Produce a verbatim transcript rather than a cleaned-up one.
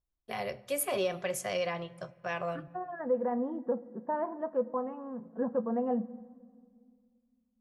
Claro, ¿qué sería empresa de granitos? Perdón. Ah, de granitos. ¿Sabes lo que ponen, los que ponen el